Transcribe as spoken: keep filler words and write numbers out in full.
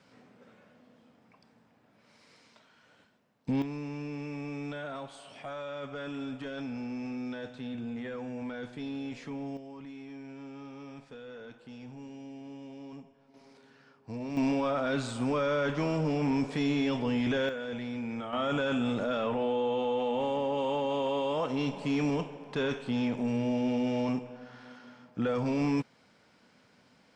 إن أصحاب الجنة اليوم في شغل فاكهون هم وأزواجهم في ظلال على الأرائك متكئون لهم